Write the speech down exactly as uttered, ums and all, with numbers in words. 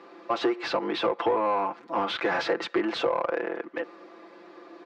også ikke, som vi så prøver at, at skal have sat i spil. Så, øh, men